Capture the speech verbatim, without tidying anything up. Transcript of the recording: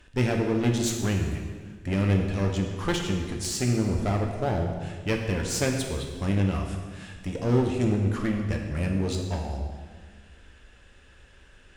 They had a religious ring. The unintelligent Christian could sing them without a qualm, yet their sense was plain enough. The old human creed that ran was all.